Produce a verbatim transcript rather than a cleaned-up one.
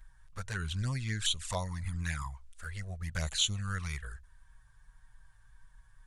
But there is no use of following him now, for he will be back sooner or later.